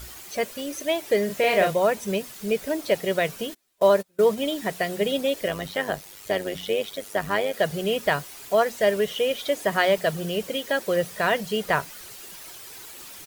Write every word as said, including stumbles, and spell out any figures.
छत्तीसवें Filmfare awards में मिथुन चक्रवर्ती और रोहिणी हट्टंगडी ने क्रमशः सर्वश्रेष्ठ सहायक अभिनेता और सर्वश्रेष्ठ सहायक अभिनेत्री का पुरस्कार जीता।